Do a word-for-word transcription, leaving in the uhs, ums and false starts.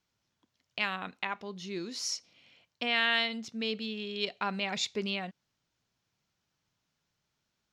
um, apple juice, and maybe a mashed banana.